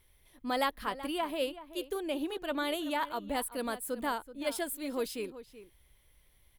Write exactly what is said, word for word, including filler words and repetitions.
मला खात्री आहे की तू नेहमीप्रमाणे या अभ्यासक्रमात सुद्धा यशस्वी होशील.